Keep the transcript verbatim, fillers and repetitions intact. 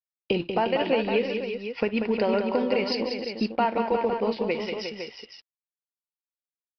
El padre Reyes fue diputado al Congreso y párroco por dos veces.